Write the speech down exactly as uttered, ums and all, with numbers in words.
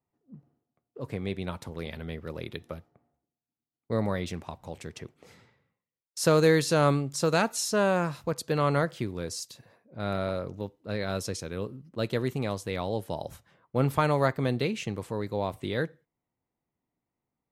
okay, maybe not totally anime related, but we're more Asian pop culture too. So there's um, so that's uh, what's been on our queue list. Uh, well, as I said, it'll, like everything else, they all evolve. One final recommendation before we go off the air